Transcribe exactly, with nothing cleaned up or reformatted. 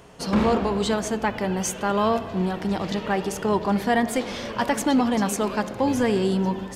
Hovor bohužel se tak nestalo, umělkyně odřekla i tiskovou konferenci a tak jsme mohli naslouchat pouze jejímu